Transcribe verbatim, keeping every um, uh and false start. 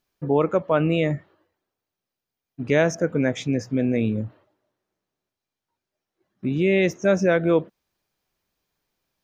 Bore का पानी है, गैस का कनेक्शन इसमें नहीं है। ये इस तरह से आगे